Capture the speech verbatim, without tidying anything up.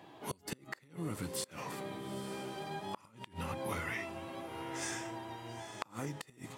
will take care of itself. I do not worry. I take